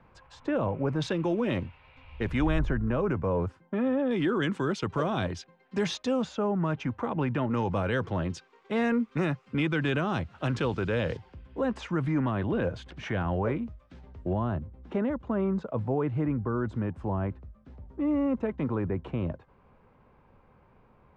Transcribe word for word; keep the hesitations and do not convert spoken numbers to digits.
still with a single wing. If you answered no to both, eh, you're in for a surprise. There's still so much you probably don't know about airplanes, and eh, neither did I until today. Let's review my list, shall we? one. Can airplanes avoid hitting birds mid-flight? Eh, technically they can't.